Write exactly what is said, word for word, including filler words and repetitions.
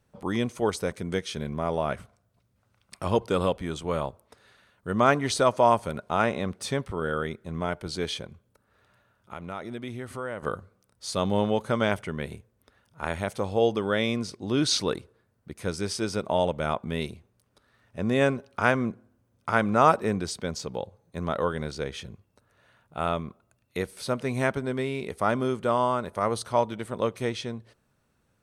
reinforce that conviction in my life. I hope they'll help you as well. Remind yourself often, I am temporary in my position. I'm not going to be here forever. Someone will come after me. I have to hold the reins loosely because this isn't all about me. And then I'm I'm not indispensable in my organization. Um, if something happened to me, if I moved on, if I was called to a different location,